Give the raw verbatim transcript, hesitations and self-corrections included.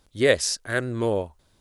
Yes, and more.